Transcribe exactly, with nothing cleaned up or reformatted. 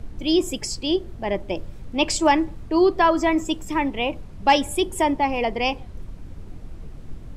Three sixty ಬರುತ್ತೆ. Next one two thousand six hundred by six ಅಂತ ಹೇಳಿದ್ರೆ